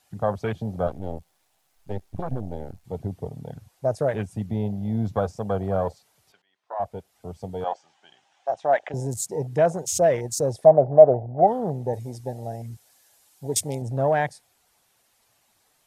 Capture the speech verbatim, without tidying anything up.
and conversations about, you know, they put him there, but who put him there? That's right. Is he being used by somebody else to be profit for somebody else's being? That's right, because it's it doesn't say. It says from his mother's womb that he's been lame, which means no accident.